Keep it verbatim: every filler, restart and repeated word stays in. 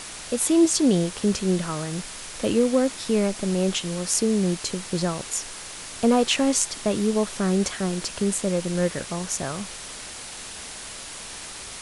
It seems to me, continued Holland, that your work here at the mansion will soon lead to results, and I trust that you will find time to consider the murder also.